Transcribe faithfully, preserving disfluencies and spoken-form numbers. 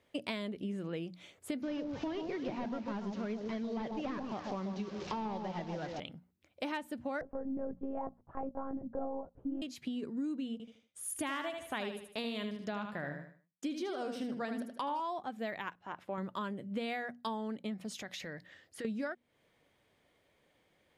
and easily. Simply point your GitHub repositories and let the app platform do all the heavy lifting. It has support for Node.js, Python, Go, P H P, Ruby, static sites, and Docker. DigitalOcean runs all of their app platform on their own infrastructure, so your